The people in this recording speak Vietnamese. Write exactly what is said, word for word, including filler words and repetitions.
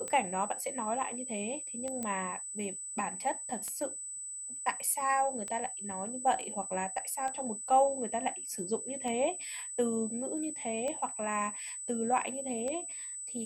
ngữ cảnh đó bạn sẽ nói lại như thế. Thế nhưng mà về bản chất thật sự tại sao người ta lại nói như vậy, hoặc là tại sao trong một câu người ta lại sử dụng như thế, từ ngữ như thế, hoặc là từ loại như thế, thì